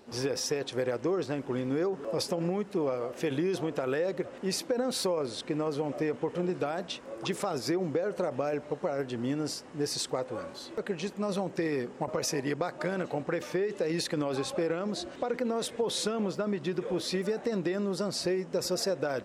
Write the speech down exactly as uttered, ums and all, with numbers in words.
dezessete vereadores, né, incluindo eu, nós estamos muito uh, felizes, muito alegres e esperançosos que nós vamos ter a oportunidade de fazer um belo trabalho para a área de Minas nesses quatro anos. Eu acredito que nós vamos ter uma parceria bacana com o prefeito, é isso que nós esperamos, para que nós possamos, na medida possível, atender nos anseios da sociedade.